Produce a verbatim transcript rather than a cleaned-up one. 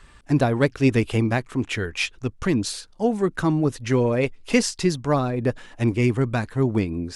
And directly they came back from church, the prince, overcome with joy, kissed his bride and gave her back her wings.